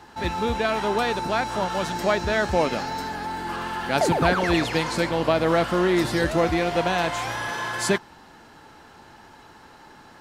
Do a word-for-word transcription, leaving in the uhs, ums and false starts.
It moved out of the way. The platform wasn't quite there for them. Got some penalties being signaled by the referees here toward the end of the match. Six